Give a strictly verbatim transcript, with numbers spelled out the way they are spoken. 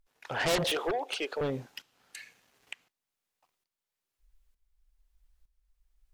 Red Hulk? Calma aí.